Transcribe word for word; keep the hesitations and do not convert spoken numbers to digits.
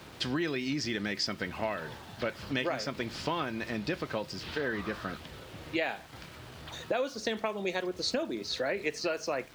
It's really easy to make something hard, but making right. something fun and difficult is very different. Yeah. That was the same problem we had with the Snow Beasts, right? It's, it's like,